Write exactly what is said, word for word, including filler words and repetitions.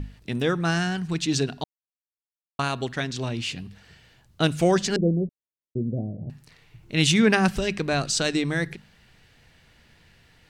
in their mind, which is an Bible translation. Unfortunately, they miss God. And as you and I think about, say, the American,